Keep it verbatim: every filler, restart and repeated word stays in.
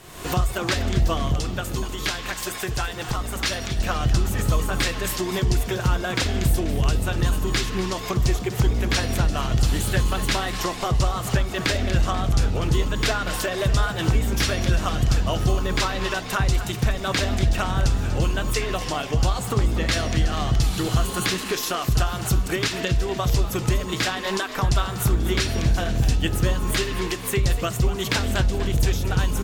Warst der Ready war und dass du dich einkackst, ist in deinem Herz das Prädikat. Du siehst aus, als hättest du ne Muskelallergie, so als ernährst du dich nur noch von frisch gepflücktem Fettsalat. Wie Stefans Mic Dropper Bars fängt den Bengel hart und dir wird klar, dass L M A einen Riesenschwengel hat. Auch ohne Beine, da teile ich dich Penner vertikal. Und erzähl doch mal, wo warst du in der R B A? Du hast es nicht geschafft, da anzutreten, denn du warst schon zu dämlich, einen Account anzulegen. Jetzt werden Silben gezählt, was du nicht kannst, da du dich zwischen eins